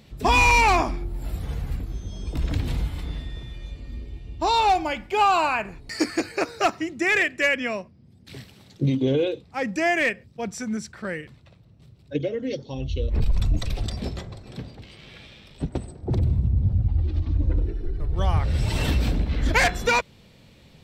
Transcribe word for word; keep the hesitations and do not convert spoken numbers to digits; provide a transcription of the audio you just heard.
Oh! Oh my God! He did it, Daniel. You did it? I did it. What's in this crate? It better be a poncho. The rock. It's the